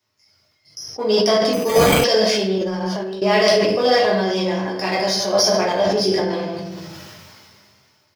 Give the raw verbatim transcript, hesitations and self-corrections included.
Unitat tipològica definida, familiar, agrícola i ramadera, encara que es troba separada físicament.